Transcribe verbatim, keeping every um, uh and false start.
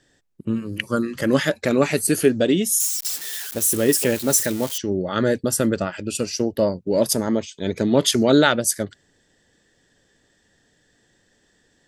مم. وكان كان واحد كان واحد صفر لباريس. بس باريس كانت ماسكه الماتش وعملت مثلا بتاع حداشر شوطه، وارسنال عمل يعني كان ماتش مولع، بس كان